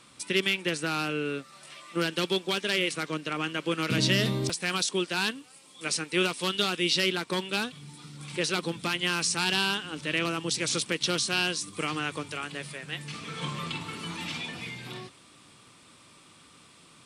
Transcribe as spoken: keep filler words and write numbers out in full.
streaming des del noranta-u punt quatre i és de contrabanda punt org. Estem escoltant, la sentiu de fondo, a D J La Conga, que és la companya Sara, alter ego de Músiques Sospechoses, programa de Contrabanda F M.